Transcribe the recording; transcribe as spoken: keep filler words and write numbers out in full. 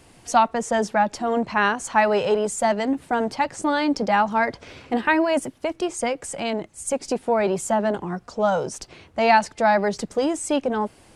S O P A says Raton Pass, Highway eighty-seven from Texline to Dalhart, and Highways fifty-six and sixty-four eighty-seven are closed. They ask drivers to please seek an alternative.